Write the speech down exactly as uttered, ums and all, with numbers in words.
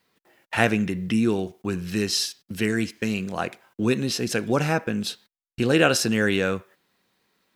having to deal with this very thing, like witness. It's like, what happens? He laid out a scenario.